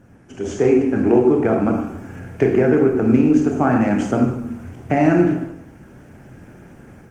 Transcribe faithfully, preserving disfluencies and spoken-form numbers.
to state and local government, together with the means to finance them, and